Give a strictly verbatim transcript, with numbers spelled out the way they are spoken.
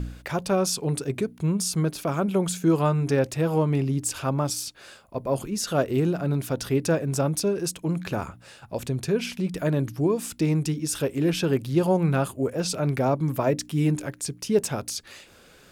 Katars und Ägyptens mit Verhandlungsführern der Terrormiliz Hamas. Ob auch Israel einen Vertreter entsandte, ist unklar. Auf dem Tisch liegt ein Entwurf, den die israelische Regierung nach U S-Angaben weitgehend akzeptiert hat.